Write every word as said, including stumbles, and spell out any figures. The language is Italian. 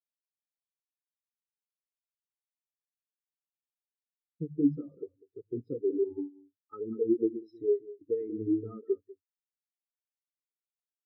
Ho pensato, ho pensato di- ad andare a vedere queste idee inventate.